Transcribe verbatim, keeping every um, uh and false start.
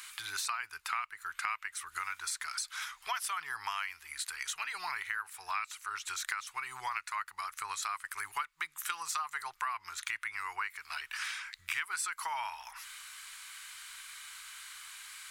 to decide the topic or topics we're going to discuss. What's on your mind these days? What do you want to hear philosophers discuss? What do you want to talk about philosophically? What big philosophical problem is keeping you awake at night? Give us a call.